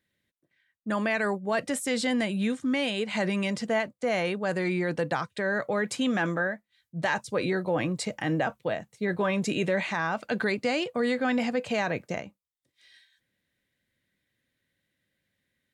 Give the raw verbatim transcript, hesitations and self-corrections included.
No matter what decision that you've made heading into that day, whether you're the doctor or a team member, that's what you're going to end up with. You're going to either have a great day or you're going to have a chaotic day.